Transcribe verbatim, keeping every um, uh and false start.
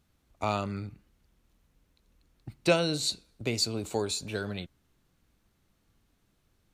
um, does basically force Germany